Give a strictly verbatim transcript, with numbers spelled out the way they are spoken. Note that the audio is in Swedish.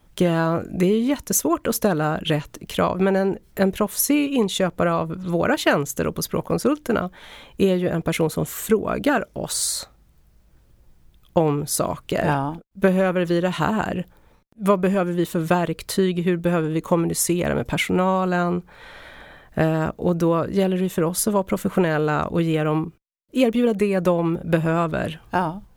Det är jättesvårt att ställa rätt krav, men en, en proffsig inköpare av våra tjänster och på Språkkonsulterna är ju en person som frågar oss om saker. Ja. Behöver vi det här? Vad behöver vi för verktyg? Hur behöver vi kommunicera med personalen? Eh, och då gäller det för oss att vara professionella och ge dem, erbjuda det de behöver. Ja.